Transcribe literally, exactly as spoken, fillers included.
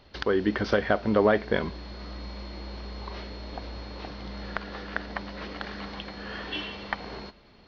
because I happen to like them.